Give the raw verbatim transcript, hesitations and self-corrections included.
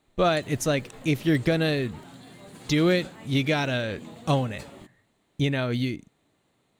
But it's like, if you're gonna do it, you gotta own it. You know, you